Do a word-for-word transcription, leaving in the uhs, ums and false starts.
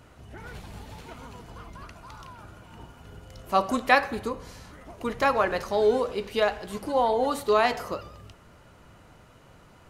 Enfin, coup de tac plutôt. Coup de tac, on va le mettre en haut. Et puis, du coup, en haut, ça doit être